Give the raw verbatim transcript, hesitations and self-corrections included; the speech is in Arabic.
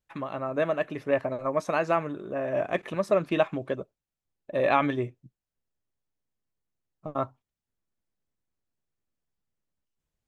لحمة. انا دايما اكلي فراخ. انا لو مثلا عايز اعمل آه، اكل مثلا فيه لحمه وكده، آه، اعمل ايه؟ اه.